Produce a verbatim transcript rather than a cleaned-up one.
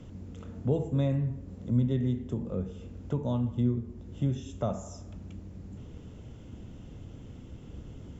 Both men immediately took, a, took on huge, huge tasks.